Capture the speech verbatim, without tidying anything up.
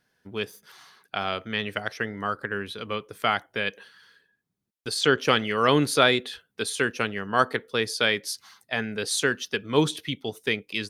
with uh, manufacturing marketers about the fact that the search on your own site, the search on your marketplace sites, and the search that most people think is